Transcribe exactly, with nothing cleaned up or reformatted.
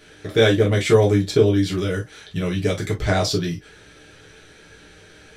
Like that, you got to make sure all the utilities are there. You know, you got the capacity.